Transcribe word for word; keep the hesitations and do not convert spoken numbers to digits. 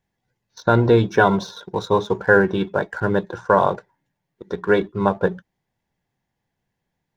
"Sunday Jumps" was also parodied by Kermit the Frog with "The Great Muppet".